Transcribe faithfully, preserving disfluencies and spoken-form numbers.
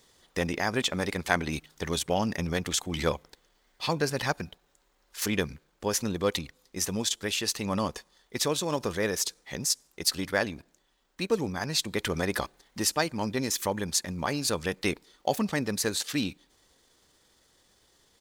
than the average American family that was born and went to school here. How does that happen? Freedom, personal liberty, is the most precious thing on earth. It's also one of the rarest, hence its great value. People who manage to get to America, despite mountainous problems and miles of red tape, often find themselves free